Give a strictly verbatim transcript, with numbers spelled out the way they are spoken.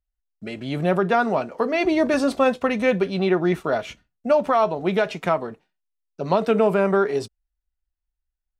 Maybe you've never done one, or maybe your business plan's pretty good, but you need a refresh. No problem, we got you covered. The month of November is